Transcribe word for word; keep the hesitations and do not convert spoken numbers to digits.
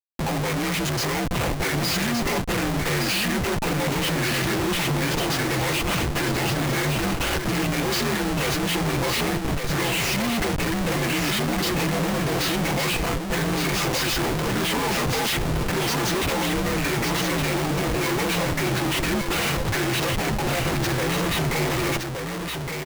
compañías que son venciendo treinta y siete coma dos millones de turistas y demás en dos mil veinte, y el negocio de educación sobrepasó los ciento treinta millones de euros en un uno por ciento más en el ejercicio. Eso los datos que ofreció esta mañana el director general del grupo de Bolsa, Ken Ruskin, que está por conocer los resultados de los